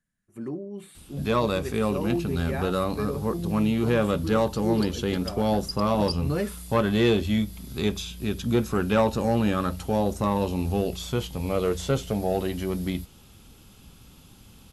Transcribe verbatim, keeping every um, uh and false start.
Delta, I failed to mention that, but uh, when you have a delta only saying twelve thousand, what it is, you it's it's good for a delta only on a twelve thousand volt system. In other words, system voltage would be